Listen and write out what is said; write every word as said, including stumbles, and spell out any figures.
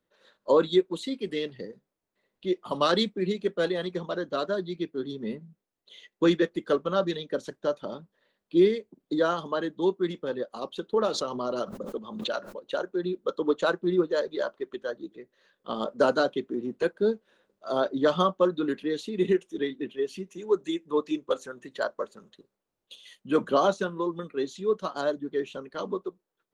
और ये उसी की देन है कि हमारी पीढ़ी के पहले यानी कि हमारे दादाजी की पीढ़ी में कोई व्यक्ति कल्पना भी नहीं कर सकता था कि, या हमारे दो पीढ़ी पहले आपसे थोड़ा सा हमारा मतलब हम चार चार पीढ़ी तो वो चार पीढ़ी हो जाएगी आपके पिताजी के आ, दादा की पीढ़ी तक यहाँ पर जो लिटरेसी रेट लिटरेसी थी वो दो तीन परसेंट थी, चार परसेंट थी। जो ग्रास एनरोलमेंट रेशियो था हायर एजुकेशन का वो तो